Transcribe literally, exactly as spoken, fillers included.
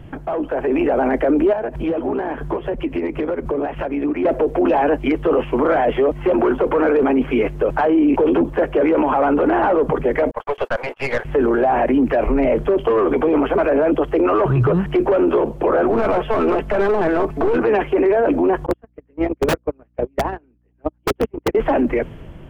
Pautas de vida van a cambiar y algunas cosas que tienen que ver con la sabiduría popular, y esto lo subrayo, se han vuelto a poner de manifiesto. Hay conductas que habíamos abandonado, porque acá por supuesto también llega el celular, internet, todo, todo lo que podríamos llamar adelantos tecnológicos, uh-huh. que cuando por alguna razón no están a mano, vuelven a generar algunas cosas que tenían que ver con nuestra vida antes, ¿no? Y esto es interesante.